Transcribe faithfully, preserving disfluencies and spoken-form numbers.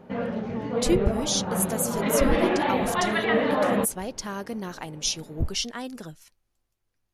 Typisch ist das verzögerte Auftreten etwa zwei Tage nach einem chirurgischen Eingriff.